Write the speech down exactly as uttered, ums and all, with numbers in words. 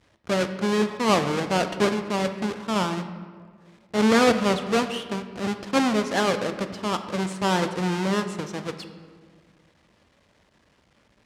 for a blue hollow about twenty-five feet high, and now it has rushed up and tumbles out at the top and sides in masses of its